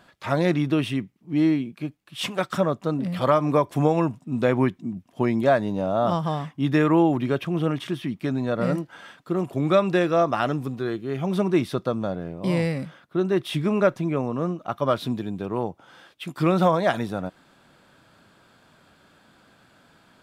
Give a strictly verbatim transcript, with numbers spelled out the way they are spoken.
당의 리더십이 이렇게 심각한 어떤 네. 결함과 구멍을 내보인 게 아니냐. 아하. 이대로 우리가 총선을 칠 수 있겠느냐라는 네. 그런 공감대가 많은 분들에게 형성돼 있었단 말이에요. 예. 그런데 지금 같은 경우는 아까 말씀드린 대로 지금 그런 상황이 아니잖아요.